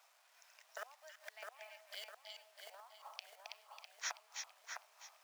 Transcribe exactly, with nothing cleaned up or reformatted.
Robert